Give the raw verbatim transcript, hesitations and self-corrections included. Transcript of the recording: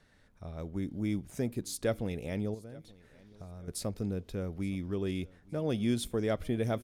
Uh, we, we think it's definitely an annual event. Uh, it's something that uh, we really not only use for the opportunity to have